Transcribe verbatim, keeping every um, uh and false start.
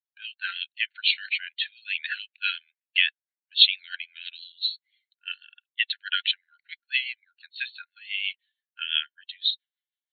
build out infrastructure and tooling to help them get machine learning models uh, into production more quickly, more consistently, uh, reduce